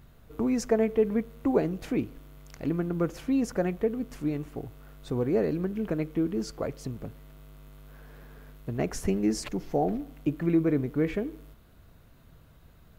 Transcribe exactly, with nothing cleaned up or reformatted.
two is connected with two and three. Element number three is connected with three and four. So over here elemental connectivity is quite simple. The next thing is to form equilibrium equation.